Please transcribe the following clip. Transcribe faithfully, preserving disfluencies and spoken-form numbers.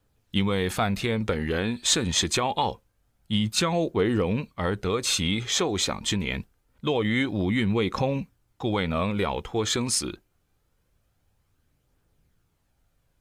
因为梵天本人甚是骄傲，以骄为荣而得其受享之年，落于五蕴未空，故未能了脱生死。